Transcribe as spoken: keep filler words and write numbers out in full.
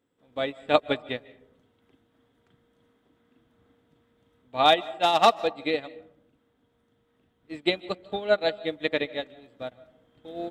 भाई साहब बच गए, भाई साहब बच गए हम। इस गेम को थोड़ा रश गेम प्ले करेंगे आज इस बार, थोड़ा